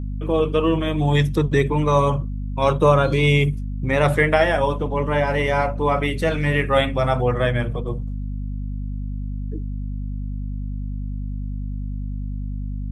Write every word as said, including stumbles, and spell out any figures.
Call जरूर, मैं movies तो देखूंगा। और और तो और अभी मेरा फ्रेंड आया, वो तो बोल रहा है अरे यार तू अभी चल मेरी ड्राइंग बना, बोल रहा है मेरे को तो।